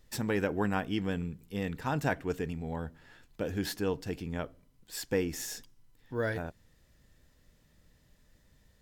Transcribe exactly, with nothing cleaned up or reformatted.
somebody that we're not even in contact with anymore, but who's still taking up space. Right. Uh,